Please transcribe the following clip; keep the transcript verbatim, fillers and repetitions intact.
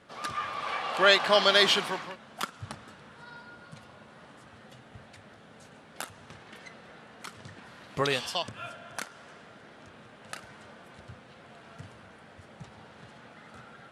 Great combination for... Brilliant. Oh.